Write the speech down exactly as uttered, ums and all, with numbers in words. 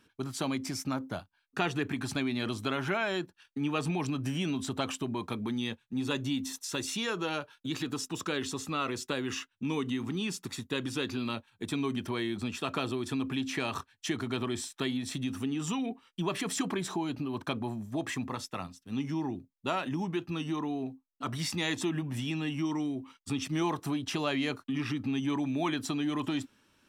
вот эта самая теснота. Каждое прикосновение раздражает, невозможно двинуться так, чтобы как бы не, не задеть соседа. Если ты спускаешься с нары, ставишь ноги вниз, так сказать, ты обязательно, эти ноги твои, значит, оказываются на плечах человека, который стоит, сидит внизу. И вообще все происходит ну, вот как бы в общем пространстве, на юру. Да? Любят на юру. Объясняется о любви на юру. Значит, мертвый человек лежит на юру, молится на юру. То есть